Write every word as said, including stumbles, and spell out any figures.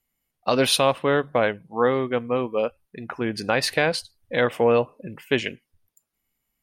Other software by Rogue Amoeba includes Nicecast, Airfoil, and Fission.